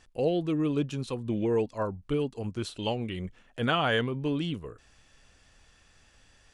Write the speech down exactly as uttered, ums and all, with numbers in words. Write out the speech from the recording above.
All the religions of the world are built on this longing, and I am a believer.